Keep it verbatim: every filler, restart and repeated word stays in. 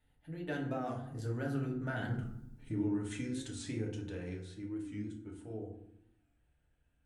Henry Dunbar is a resolute man. He will refuse to see her today as he refused before.